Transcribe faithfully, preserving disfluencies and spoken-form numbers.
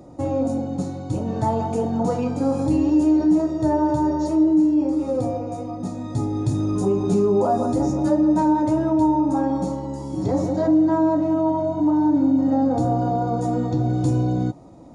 And I can wait to feel you touching me again. With you I'm just another woman, just another